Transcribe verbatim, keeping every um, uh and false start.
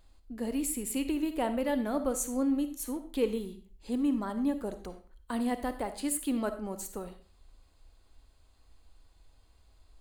घरी C C T V camera न बसवून मी चूक केली हे मी मान्य करतो आणि आता त्याचीच किंमत मोजतोय.